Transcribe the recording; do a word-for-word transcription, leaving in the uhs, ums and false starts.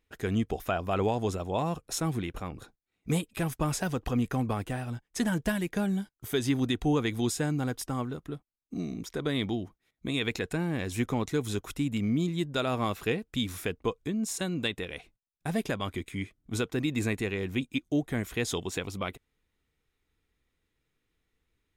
reconnu pour faire valoir vos avoirs sans vous les prendre. Mais quand vous pensez à votre premier compte bancaire, tu sais, dans le temps à l'école, là, vous faisiez vos dépôts avec vos scènes dans la petite enveloppe. Là. Hum, c'était bien beau. Mais avec le temps, ce vieux compte-là vous a coûté des milliers de dollars en frais, puis vous ne faites pas une scène d'intérêt. Avec la Banque Q, vous obtenez des intérêts élevés et aucun frais sur vos services bancaires.